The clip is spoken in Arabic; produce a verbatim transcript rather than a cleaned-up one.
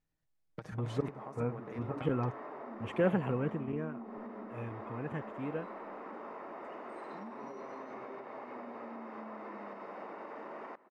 ما تفهمش ايه بالظبط. اللي حصل ولا ايه ما اللي انت تفهمش اللي حصل. عملته. المشكله في الحلويات ان هي آه، مكوناتها كتيره.